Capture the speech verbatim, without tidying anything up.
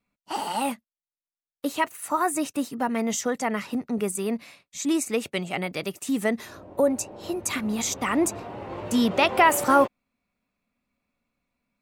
Hä? Ich habe vorsichtig über meine Schulter nach hinten gesehen. Schließlich bin ich eine Detektivin. Und hinter mir stand die Bäckersfrau